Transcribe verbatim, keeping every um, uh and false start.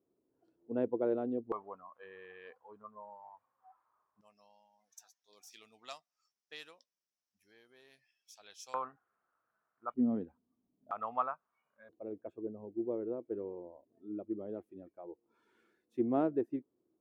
una época del año, pues bueno, eh, hoy no nos no, no, está todo el cielo nublado, pero llueve, sale el sol, la primavera, anómala eh, para el caso que nos ocupa, ¿verdad? Pero la primavera al fin y al cabo. Sin más, decir